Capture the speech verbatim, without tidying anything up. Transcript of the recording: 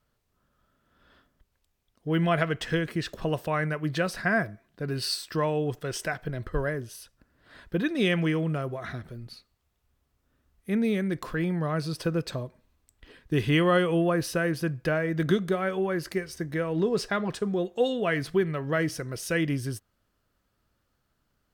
We might have a Turkish qualifying that we just had. That is Stroll, Verstappen and Perez. But in the end, we all know what happens. In the end, the cream rises to the top. The hero always saves the day. The good guy always gets the girl. Lewis Hamilton will always win the race and Mercedes is